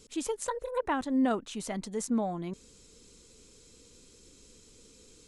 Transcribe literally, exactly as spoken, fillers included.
She said something about a note you sent her this morning.